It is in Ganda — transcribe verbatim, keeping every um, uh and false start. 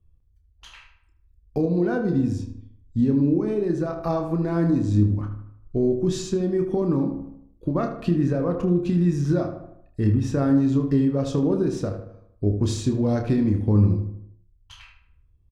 Omulabirizi ye muweereza avunaanyizibwa okussa emikono ku bakkiriza abatuukirizza ebisaanyizo ebibasobozesa okussibwako emikono.